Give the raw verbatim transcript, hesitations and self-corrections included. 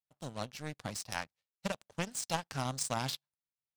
the luxury price tag. Hit up quince.com slash